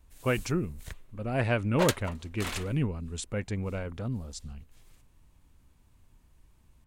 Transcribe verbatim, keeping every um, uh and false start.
Quite true, but I have no account to give to anyone respecting what I have done last night.